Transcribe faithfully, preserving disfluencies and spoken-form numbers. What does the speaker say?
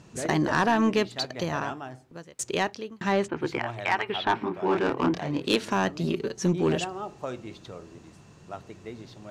es einen Adam gibt, der übersetzt Erdling heißt, also der aus Erde geschaffen wurde, und eine Eva, die symbolisch